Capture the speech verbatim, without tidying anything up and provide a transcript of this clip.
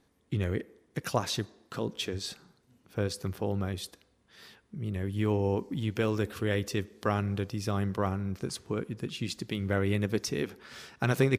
you know, a clash of cultures first and foremost. You know, you're you build a creative brand, a design brand that's that's used to being very innovative, and I think the